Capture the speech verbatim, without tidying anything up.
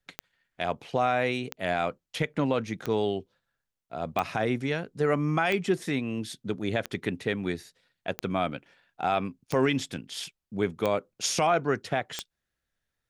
our play, our technological uh, behaviour. There are major things that we have to contend with at the moment. Um, for instance, we've got cyber attacks